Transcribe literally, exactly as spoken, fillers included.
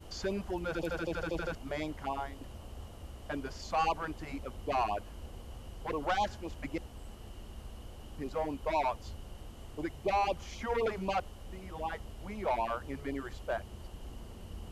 sinfulness of mankind and the sovereignty of God. What Erasmus began his own thoughts was that God surely must be like we are in many respects.